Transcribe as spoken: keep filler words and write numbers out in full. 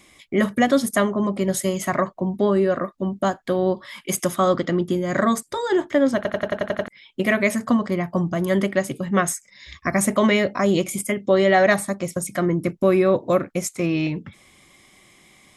Los platos están como que, no sé, es arroz con pollo, arroz con pato, estofado que también tiene arroz, todos los platos acá, acá, acá, acá, acá. Y creo que eso es como que el acompañante clásico. Es más, acá se come, ahí existe el pollo a la brasa, que es básicamente pollo, or, este,